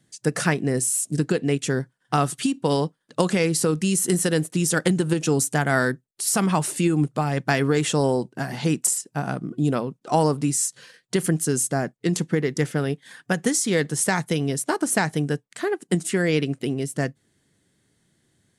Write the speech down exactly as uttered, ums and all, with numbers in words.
the kindness, the good nature of people. Okay, so these incidents, these are individuals that are somehow fueled by by racial uh, hate, um, you know, all of these differences that interpret it differently. But this year, the sad thing is, not the sad thing, the kind of infuriating thing is that